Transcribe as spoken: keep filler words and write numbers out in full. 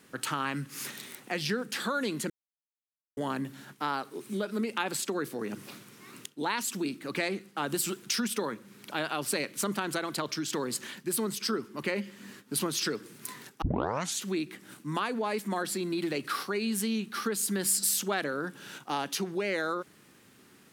or time, as you're turning to one, uh, let, let me, I have a story for you. Last week, okay, uh, this is a true story. I, I'll say it. Sometimes I don't tell true stories. This one's true, okay? This one's true. Uh, last week, my wife, Marcy, needed a crazy Christmas sweater uh, to wear